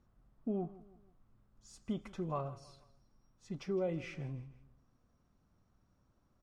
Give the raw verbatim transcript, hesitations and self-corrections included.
ou speak to us situation.